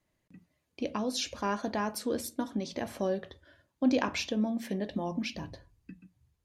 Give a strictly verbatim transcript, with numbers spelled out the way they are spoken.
Die Aussprache dazu ist noch nicht erfolgt, und die Abstimmung findet morgen statt.